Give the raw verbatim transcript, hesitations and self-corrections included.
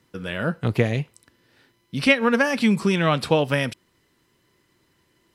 in there. Okay. You can't run a vacuum cleaner on twelve amps.